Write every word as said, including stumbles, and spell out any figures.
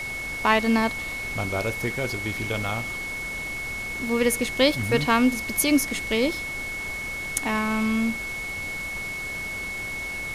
beide nicht. Wann war das circa? Also wie viel danach? Wo wir das Gespräch mhm. geführt haben, das Beziehungsgespräch. Ähm,